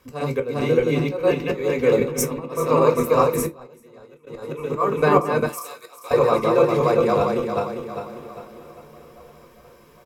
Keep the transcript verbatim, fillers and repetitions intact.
ಸಮರ್ಪಕವಾಗಿ ಸ್ಥಾಪಿಸಿ